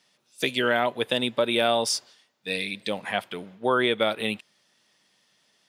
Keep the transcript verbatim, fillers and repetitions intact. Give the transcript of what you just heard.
figure out with anybody else. They don't have to worry about any